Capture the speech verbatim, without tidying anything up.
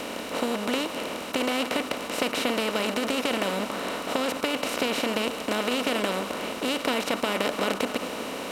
ഹൂബ്ലി പിനൈക്കട്ട് സെക്ഷന്റെ വൈദ്യുതീകരണവും ഹോസ്പേട്ട് സ്റ്റേഷന്റെ നവീകരണവും ഈ കാഴ്ചപ്പാട് വർദ്ധിപ്പിക്കും.